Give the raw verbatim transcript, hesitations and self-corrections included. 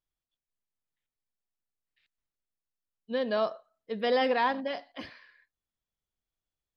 No, no, è bella grande.